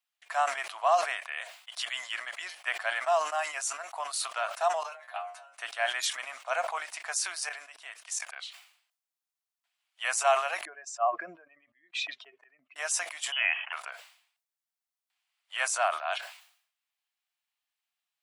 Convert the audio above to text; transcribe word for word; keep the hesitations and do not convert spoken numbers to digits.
Kan ve Duval B'de iki bin yirmi bir'de kaleme alınan yazının konusu da tam olarak artan tekelleşmenin para politikası üzerindeki etkisidir. Yazarlara göre salgın dönemi büyük şirketlerin piyasa gücünü arttırdı. Yazarlar,